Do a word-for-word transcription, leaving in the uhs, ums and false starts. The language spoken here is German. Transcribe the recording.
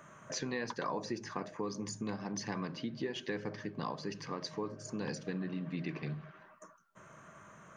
Zunächst der Aufsichtsratsvorsitzende Hans-Hermann Tiedje, stellvertretender Aufsichtsratsvorsitzender ist Wendelin Wiedeking.